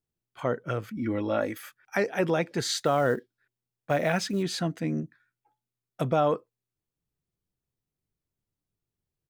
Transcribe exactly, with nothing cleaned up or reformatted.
part of your life. I, I'd like to start by asking you something about